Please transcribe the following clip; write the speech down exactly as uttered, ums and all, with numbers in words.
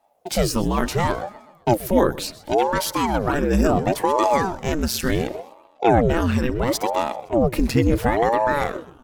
'Tis the large hill. It forks, and you must stay on the right of the hill between the hill and the stream. You are now headed west again, and will continue for another mile.